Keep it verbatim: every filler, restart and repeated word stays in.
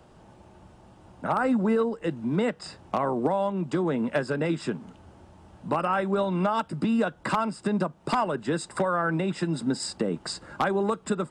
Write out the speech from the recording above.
I will admit our wrongdoing as a nation, but I will not be a constant apologist for our nation's mistakes. I will look to the